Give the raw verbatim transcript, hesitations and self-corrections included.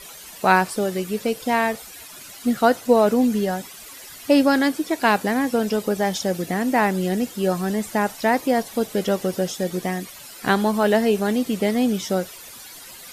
با افسردگی فکر کرد میخواد بارون بیاد. حیواناتی که قبلا از آنجا گذشته بودند در میان گیاهان سبز ردی از خود به جا گذاشته بودند، اما حالا حیوانی دیده نمیشد.